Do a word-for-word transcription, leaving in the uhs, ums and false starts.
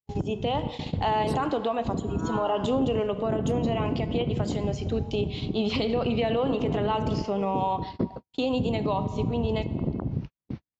visite. Eh, intanto il Duomo è facilissimo raggiungerlo, lo può raggiungere anche a piedi facendosi tutti i, vialo, i vialoni che tra l'altro sono pieni di negozi, quindi ne